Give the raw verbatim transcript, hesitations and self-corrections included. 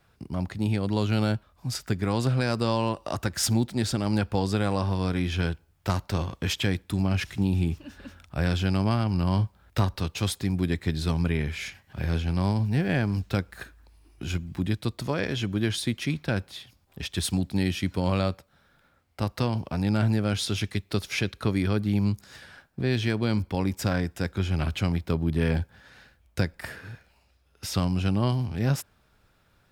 mám knihy odložené. On sa tak rozhliadol a tak smutne sa na mňa pozrel a hovorí, že tato, ešte aj tu máš knihy. A ja, že no mám, no. Tato, čo s tým bude, keď zomrieš? A ja, že no, neviem, tak, že bude to tvoje, že budeš si čítať. Ešte smutnejší pohľad. Tato, a nenahneváš sa, že keď to všetko vyhodím, vieš, ja budem policajt, akože na čo mi to bude? Tak som, že no, ja